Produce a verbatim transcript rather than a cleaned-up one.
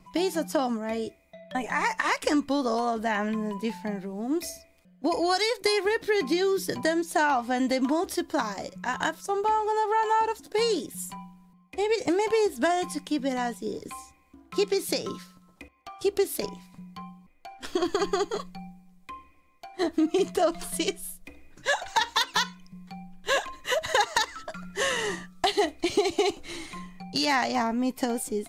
Pizza Tom, right? Like, I, I can put all of them in the different rooms. What, what if they reproduce themselves and they multiply? I, at some point I'm gonna run out of space. Maybe, maybe it's better to keep it as is. Keep it safe. Keep it safe. Mitopsis. yeah, yeah, mitosis.